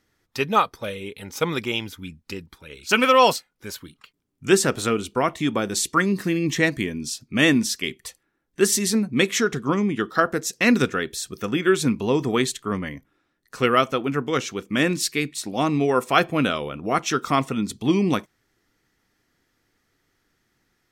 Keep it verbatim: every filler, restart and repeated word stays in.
did not play and some of the games we did play. Send me the rolls! This week. This episode is brought to you by the spring cleaning champions, Manscaped. This season, make sure to groom your carpets and the drapes with the leaders in below-the-waist grooming. Clear out that winter bush with Manscaped's Lawnmower five point oh and watch your confidence bloom like...